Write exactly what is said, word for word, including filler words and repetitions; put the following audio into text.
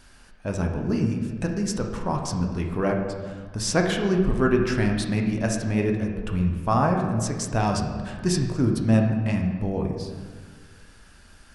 As I believe, at least approximately correct, the sexually perverted tramps may be estimated at between five and six thousand. This includes men and boys.